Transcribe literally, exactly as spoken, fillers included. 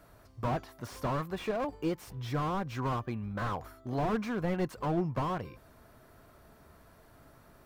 But the star of the show? Its jaw-dropping mouth, larger than its own body.